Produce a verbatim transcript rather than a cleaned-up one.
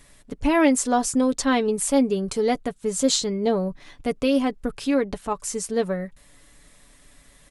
The parents lost no time in sending to let the physician know that they had procured the fox's liver.